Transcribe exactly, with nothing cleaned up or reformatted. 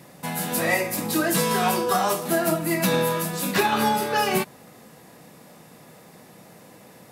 Make a twist on both of you.